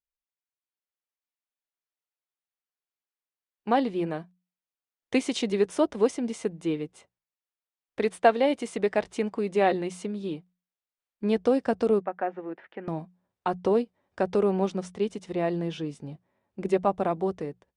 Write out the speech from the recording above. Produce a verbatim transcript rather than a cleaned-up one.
Мальвина. тысяча девятьсот восемьдесят девять. Представляете себе картинку идеальной семьи? Не той, которую показывают в кино, а той, которую можно встретить в реальной жизни, где папа работает,